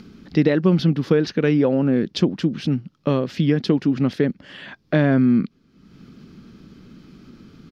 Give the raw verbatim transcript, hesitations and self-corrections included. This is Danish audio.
Det er et album, som du forelsker dig i årene to tusind og fire til to tusind og fem. Um,